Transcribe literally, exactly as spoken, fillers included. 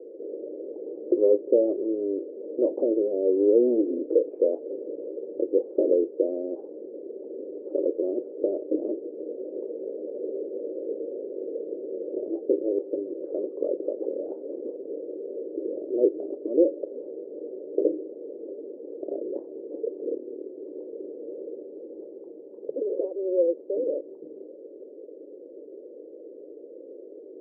But um, not painting a rosy picture of this fellow's, uh, fellow's life, but well, yeah, and I think there was some transcribes up here. Yeah, nope, that was not it. Uh, yeah. You got me really curious.